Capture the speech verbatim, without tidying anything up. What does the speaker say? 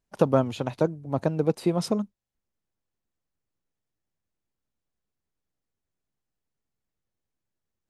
طب مش هنحتاج مكان نبات فيه مثلا؟